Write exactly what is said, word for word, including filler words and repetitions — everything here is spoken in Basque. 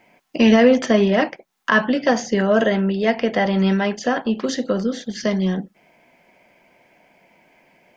Erabiltzaileak aplikazio horren bilaketaren emaitza ikusiko du zuzenean.